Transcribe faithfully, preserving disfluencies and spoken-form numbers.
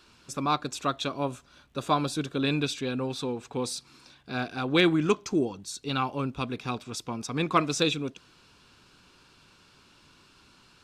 It's the market structure of the pharmaceutical industry, and also, of course, uh, uh, where we look towards in our own public health response. I'm in conversation with